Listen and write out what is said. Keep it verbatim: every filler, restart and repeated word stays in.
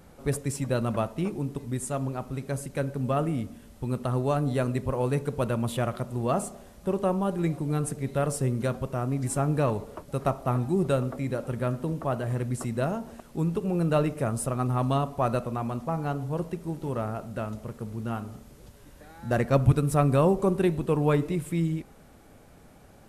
pestisida nabati untuk bisa mengaplikasikan kembali pengetahuan yang diperoleh kepada masyarakat luas, terutama di lingkungan sekitar, sehingga petani di Sanggau tetap tangguh dan tidak tergantung pada herbisida untuk mengendalikan serangan hama pada tanaman pangan, hortikultura, dan perkebunan. Dari Kabupaten Sanggau, kontributor Y T V